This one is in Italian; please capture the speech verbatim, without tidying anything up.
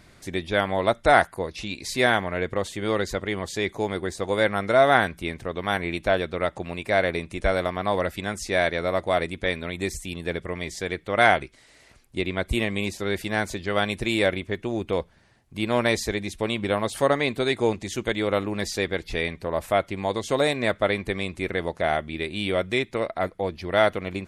Leggiamo l'attacco, ci siamo, nelle prossime ore sapremo se e come questo governo andrà avanti, entro domani l'Italia dovrà comunicare l'entità della manovra finanziaria dalla quale dipendono i destini delle promesse elettorali. Ieri mattina il ministro delle Finanze Giovanni Tria ha ripetuto di non essere disponibile a uno sforamento dei conti superiore all'uno virgola sei per cento, l'ha fatto in modo solenne e apparentemente irrevocabile. Io, ha detto, ho giurato nell'interno